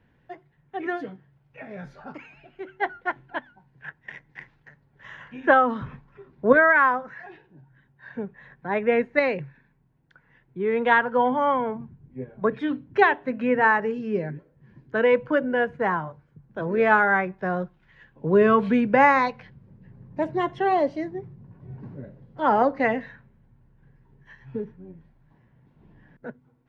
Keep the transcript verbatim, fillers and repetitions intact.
Get your ass out. So, we're out. Like they say, you ain't got to go home, yeah. But you got to get out of here. So they putting us out. So we all right, though. We'll be back. That's not trash, is it? Oh, okay.